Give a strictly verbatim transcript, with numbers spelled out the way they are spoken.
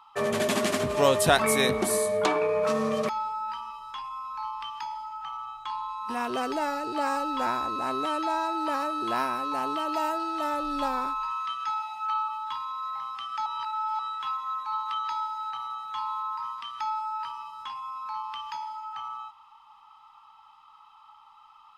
Bro Tactics. La la la la la la la la la la la la la la.